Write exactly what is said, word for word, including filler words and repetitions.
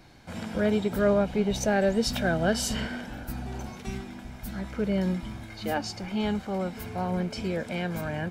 ready to grow up either side of this trellis. I put in just a handful of volunteer amaranth.